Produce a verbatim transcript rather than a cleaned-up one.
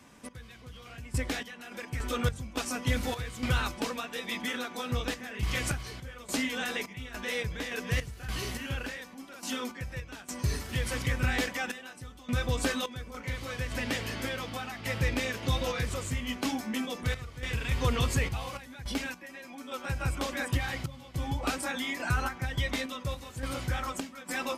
Los pendejos lloran y se callan al ver que esto no es un pasatiempo, es una forma de vivir la cual no deja riqueza, pero sí la alegría de ver de esta y la reputación que te das. Piensas que traer cadenas y autos nuevos es lo mejor que puedes tener, pero para qué tener todo eso si ni tú mismo te reconoce. Ahora imagínate en el mundo tantas copias que hay como tú al salir a la calle viendo todos esos carros influenciados